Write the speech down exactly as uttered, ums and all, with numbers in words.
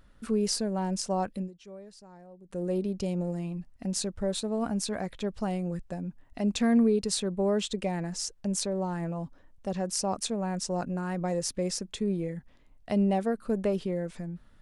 We Sir Lancelot in the joyous isle with the Lady Dame Elaine, and Sir Percival and Sir Ector playing with them, and turn we to Sir Bors de Ganis and Sir Lionel, that had sought Sir Lancelot nigh by the space of two year, and never could they hear of him.